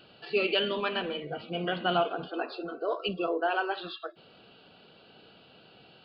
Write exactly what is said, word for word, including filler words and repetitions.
i el nomenament dels membres de l'òrgan seleccionador inclourà la les respectives